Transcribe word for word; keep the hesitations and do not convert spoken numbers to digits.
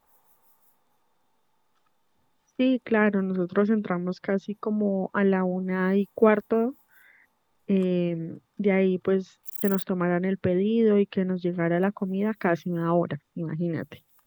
Sí, claro, nosotros entramos casi como a la una y cuarto. em, de ahí pues que nos tomaran el pedido y que nos llegara la comida casi una hora, imagínate.